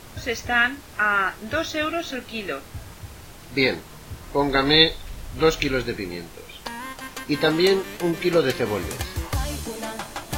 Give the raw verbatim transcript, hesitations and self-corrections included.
están a dos euros el kilo. Bien, póngame dos kilos de pimientos. Y también un kilo de cebollas.